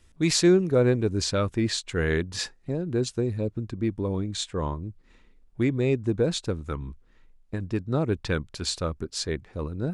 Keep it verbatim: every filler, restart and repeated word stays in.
We soon got into the southeast trades, and as they happened to be blowing strong, we made the best of them, and did not attempt to stop at Saint Helena,